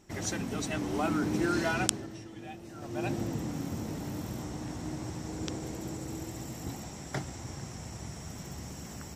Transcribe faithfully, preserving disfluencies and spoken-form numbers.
Like I said, it does have a leather interior on it. I'll show you that here in a minute.